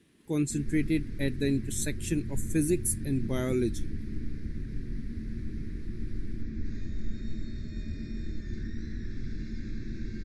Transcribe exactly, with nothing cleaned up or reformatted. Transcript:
concentrated at the intersection of physics and biology.